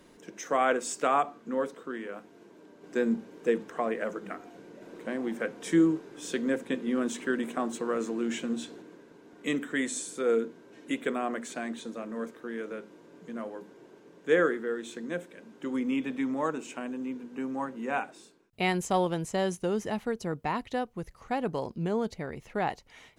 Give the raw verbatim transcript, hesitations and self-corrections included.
to try to stop North Korea than they've probably ever done. Okay, we've had two significant U N Security Council resolutions increase uh, economic sanctions on North Korea that, you know, were very, very significant. Do we need to do more? Does China need to do more? Yes. And Sullivan says those efforts are backed up with credible military threat.